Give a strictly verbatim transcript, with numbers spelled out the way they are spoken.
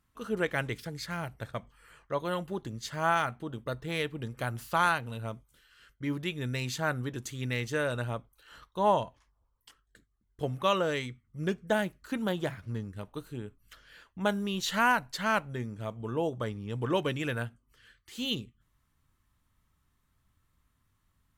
ก็คือรายการเด็กสร้างชาตินะครับเราก็ต้องพูดถึงชาติพูดถึงประเทศพูดถึงการสร้างนะครับ building the nation with the teenager นะครับก็ผมก็เลยนึกได้ขึ้นมาอย่างหนึ่งครับก็คือมันมีชาติชาติหนึ่งครับบนโลกใบนี้บนโลกใบนี้เลยนะที่